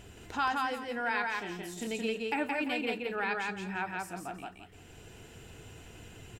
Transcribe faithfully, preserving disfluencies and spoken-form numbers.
positive interactions to negate every negative interaction you have with somebody.